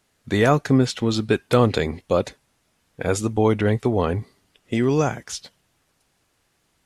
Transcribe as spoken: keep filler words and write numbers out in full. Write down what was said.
The alchemist was a bit daunting, but, as the boy drank the wine, he relaxed.